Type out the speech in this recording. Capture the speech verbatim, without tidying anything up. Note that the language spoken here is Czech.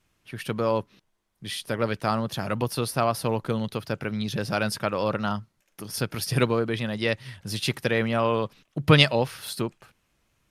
už to bylo, když takhle vytáhnu třeba robot, co dostává solo kill, no to v té první hře Zarenska do Orna, to se prostě robovi běžně neděje. Zičik, který měl úplně off vstup,